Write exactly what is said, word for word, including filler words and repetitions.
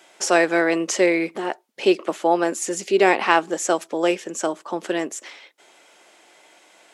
over into that peak performance is if you don't have the self-belief and self-confidence